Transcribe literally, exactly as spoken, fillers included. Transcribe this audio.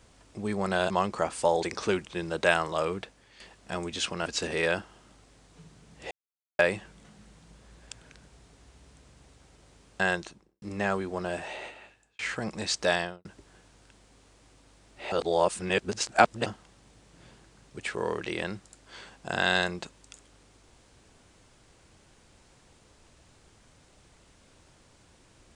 we want a Minecraft folder included in the download, and we just want to to here. Okay. And now we want to shrink this down a little off and this app, which we're already in, and